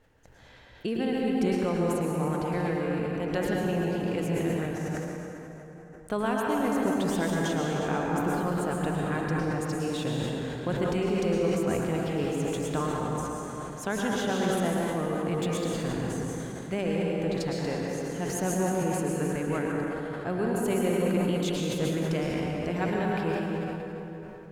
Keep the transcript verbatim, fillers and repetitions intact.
Even if he did go missing voluntarily, that doesn't mean that he isn't at risk. The last thing I spoke to Sergeant Shelley about was the concept of an active investigation, what the day-to-day looks like in a case such as Donald's. Sergeant Shelley said, quote, "It just depends. They, the detectives, have several cases that they work. I wouldn't say they look at each case every day. They have enough cases.